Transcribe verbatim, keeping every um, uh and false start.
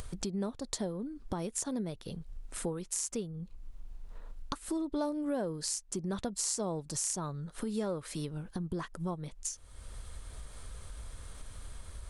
It did not atone by its honey-making for its sting. A full-blown rose did not absolve the sun for yellow fever and black vomit.